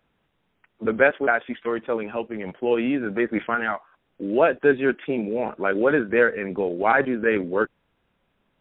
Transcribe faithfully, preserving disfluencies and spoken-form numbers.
the best way I see storytelling helping employees is basically finding out what does your team want? Like, what is their end goal? Why do they work?